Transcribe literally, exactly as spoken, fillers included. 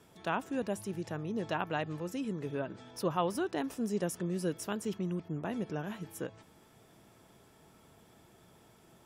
Dafür, dass die Vitamine da bleiben, wo sie hingehören. Zu Hause dämpfen Sie das Gemüse zwanzig Minuten bei mittlerer Hitze.